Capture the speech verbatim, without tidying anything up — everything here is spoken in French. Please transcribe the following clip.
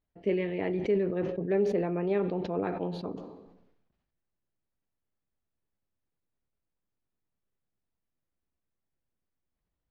La télé-réalité, le vrai problème, c'est la manière dont on la consomme.